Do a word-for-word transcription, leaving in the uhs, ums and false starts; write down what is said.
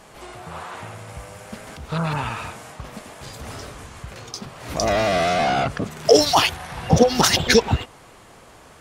Uh, oh my! Oh my god!